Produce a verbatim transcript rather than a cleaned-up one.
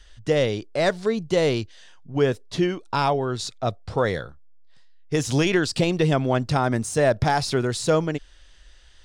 day, every day, with two hours of prayer. His leaders came to him one time and said, Pastor, there's so many